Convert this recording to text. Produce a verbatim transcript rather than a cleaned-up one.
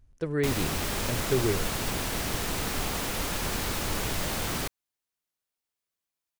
The reading of the will.